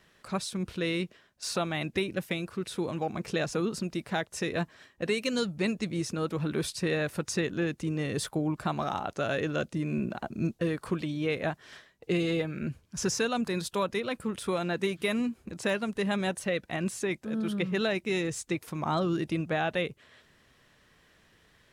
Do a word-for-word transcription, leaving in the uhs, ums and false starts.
costume play, som er en del af fankulturen, hvor man klæder sig ud som de karakterer. Er det ikke nødvendigvis noget, du har lyst til at fortælle dine skolekammerater eller dine øh, kollegaer? Øh, så selvom det er en stor del af kulturen, er det igen, jeg talte om det her med at tabe ansigt, mm. at du skal heller ikke stikke for meget ud i din hverdag.